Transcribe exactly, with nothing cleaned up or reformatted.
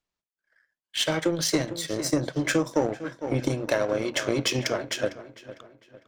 沙中线全线通车后，预定改为垂直转乘。